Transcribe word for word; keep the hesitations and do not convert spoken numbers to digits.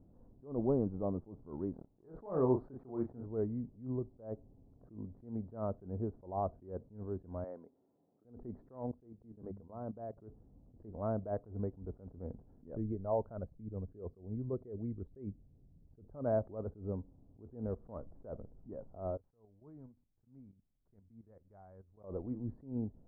Jonah Williams is on this list for a reason. It's one of those situations where you, you look back to Jimmy Johnson and his philosophy at the University of Miami. We're going to take strong safeties and make them linebackers, take linebackers and make them defensive ends. Yep. So you're getting all kind of speed on the field. So when you look at Weber State, it's a ton of athleticism within their front seven. Yes. Uh, so Williams, to me, can be that guy as well. That we, we've seen